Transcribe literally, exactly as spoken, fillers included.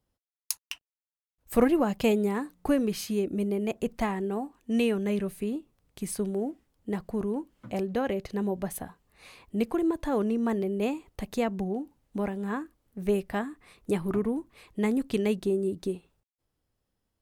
Bũrũri wa Kenya kwĩ mĩciĩ mĩnene ĩtano, nĩyo Nairobi, Kisumu, Nakuru, Eldoret na Mombasa. Nĩ kũrĩ mataũni manene ta Kiambu, Murang'a, Thika, Nyahururu, Nanyuki na ingĩ nyingĩ.